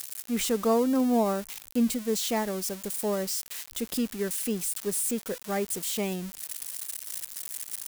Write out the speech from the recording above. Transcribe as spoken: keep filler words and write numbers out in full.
You shall go no more into the shadows of the forest to keep your feast with secret rites of shame.